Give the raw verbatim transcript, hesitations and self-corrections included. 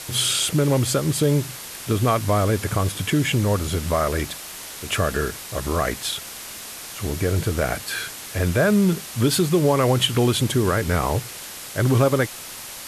Minimum sentencing does not violate the Constitution, nor does it violate the Charter of Rights. So we'll get into that. And then this is the one I want you to listen to right now, and we'll have an